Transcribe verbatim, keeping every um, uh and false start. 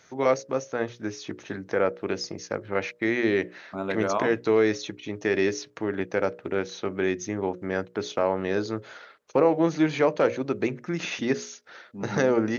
Eu gosto bastante desse tipo de literatura, assim, sabe? Eu acho que É o que me legal? despertou esse tipo de interesse por literatura sobre desenvolvimento pessoal mesmo foram alguns livros de autoajuda bem clichês. Eu Uhum. li